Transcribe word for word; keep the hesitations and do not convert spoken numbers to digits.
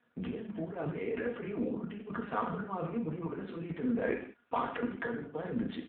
Game பூராவே referee ஒரு டீமுக்கு சாதகமாகவே முடிவுகளை சொல்லிட்டு இருந்தாரு. பார்க்கறது கடுப்பா இருந்துச்சு.